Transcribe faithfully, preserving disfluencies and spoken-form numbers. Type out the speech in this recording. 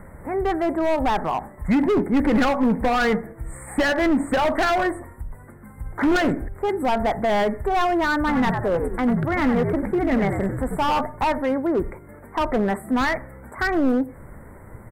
individual level. Do you think you can help me find seven cell towers? Great! Kids love that there are daily online updates and brand new computer missions to solve every week, helping the smart, tiny,